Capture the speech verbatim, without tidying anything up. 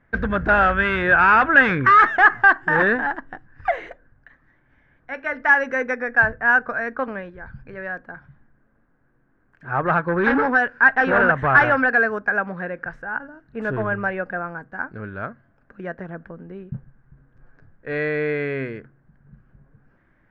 Tumatawa, hablen. ¿Eh? Es que él está de que, que, que, que, ah, es con ella. Ella ya está. ¿Hablas jacobino? Hay, mujer, hay, hay, hombre, hay hombres que les gustan las mujeres casadas y no sí. con el marido que van a estar. ¿De verdad? Pues ya te respondí. Eh...